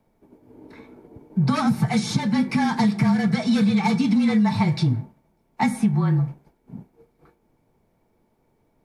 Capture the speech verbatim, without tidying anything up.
ضعف الشبكة الكهربائية للعديد من المحاكم. السي بوانو.